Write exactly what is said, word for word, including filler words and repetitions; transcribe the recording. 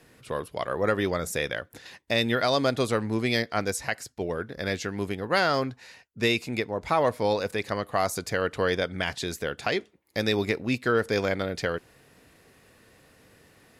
absorbs water, whatever you want to say there. And your elementals are moving on this hex board. And as you're moving around, they can get more powerful if they come across a territory that matches their type. And they will get weaker if they land on a territory